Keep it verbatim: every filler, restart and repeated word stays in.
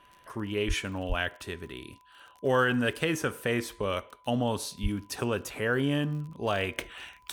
recreational activity. Or in the case of Facebook, almost utilitarian, like